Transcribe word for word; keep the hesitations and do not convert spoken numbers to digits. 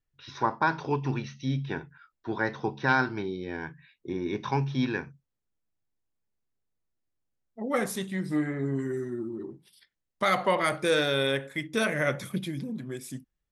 qui soit pas trop touristique pour être au calme et, euh, et, et tranquille. Ouais, si tu veux, par rapport à tes critères dont tu viens de me citer,